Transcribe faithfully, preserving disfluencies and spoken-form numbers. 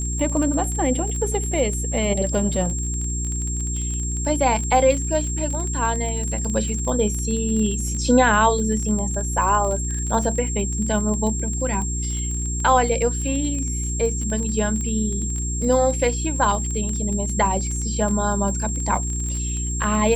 Recomendo bastante. Onde você fez é, bungee jump? Pois é, era isso que eu ia te perguntar, né? Você acabou de responder. Se, se tinha aulas, assim, nessas salas. Nossa, perfeito. Então, eu vou procurar. Olha, eu fiz esse bungee jump num festival que tem aqui na minha cidade, que se chama Moto Capital. Aí,